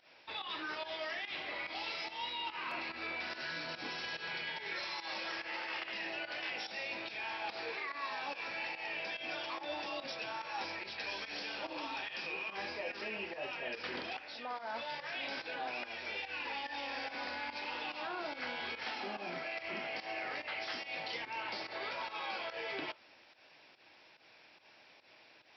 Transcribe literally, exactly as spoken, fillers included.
Tomorrow.